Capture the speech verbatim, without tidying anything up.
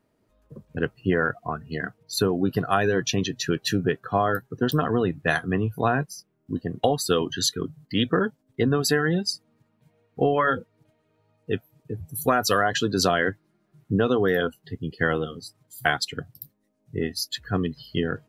that appear on here. So we can either change it to a two bit car, but there's not really that many flats. We can also just go deeper in those areas, or if, if the flats are actually desired, another way of taking care of those faster is to come in here